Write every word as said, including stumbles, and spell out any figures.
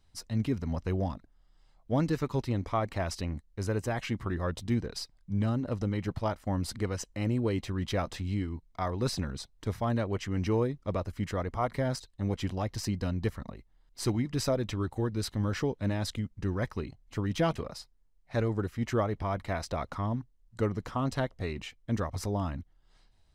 and give them what they want. One difficulty in podcasting is that it's actually pretty hard to do this. None of the major platforms give us any way to reach out to you, our listeners, to find out what you enjoy about the Futurati podcast and what you'd like to see done differently. So we've decided to record this commercial and ask you directly to reach out to us. Head over to futurati podcast dot com, go to the contact page, and drop us a line.